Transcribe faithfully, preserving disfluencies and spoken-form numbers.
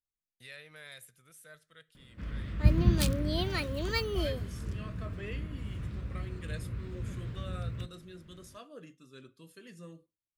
E aí, mestre, tudo certo por aqui, por aí? Mani, mani, mani, mani. Mas eu acabei de comprar o ingresso pro show da, de uma das minhas bandas favoritas, velho. Eu tô felizão.